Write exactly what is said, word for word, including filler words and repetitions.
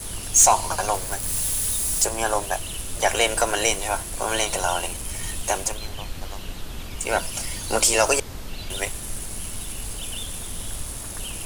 สองอารมณ์มันจะมีอารมณ์แบบอยากเล่นก็มันเล่นใช่ป่ะเพราะมันเล่นกับเราอะไรแต่มันจะมีอารมณ์ที่แบบบางทีเราก็